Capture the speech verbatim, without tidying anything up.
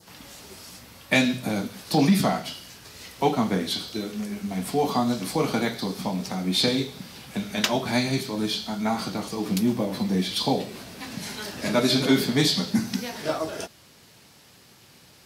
En uh, Ton Lievaert, ook aanwezig, de, mijn voorganger, de vorige rector van het H W C. En, en ook hij heeft wel eens nagedacht over nieuwbouw van deze school. En dat is een eufemisme. Ja.